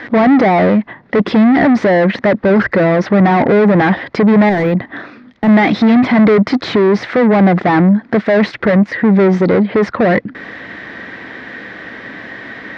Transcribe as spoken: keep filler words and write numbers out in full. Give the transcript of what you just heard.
One day, the king observed that both girls were now old enough to be married, and that he intended to choose for one of them the first prince who visited his court.